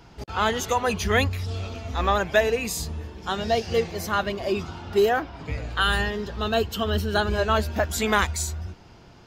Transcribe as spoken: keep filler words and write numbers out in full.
I just got my drink. I'm having a Baileys. And my mate Luke is having a beer. And my mate Thomas is having a nice Pepsi Max.